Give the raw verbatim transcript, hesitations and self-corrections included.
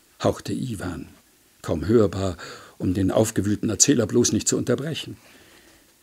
hauchte Iwan, kaum hörbar, um den aufgewühlten Erzähler bloß nicht zu unterbrechen.